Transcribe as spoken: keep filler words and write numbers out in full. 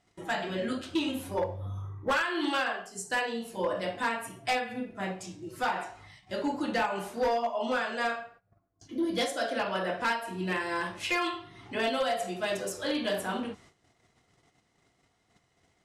In fact, they were looking for one man to stand in for the party. Everybody, in fact, the cuckoo down for Omwana. They were just talking about the party in a shame. They were nowhere to be found. It was only Doctor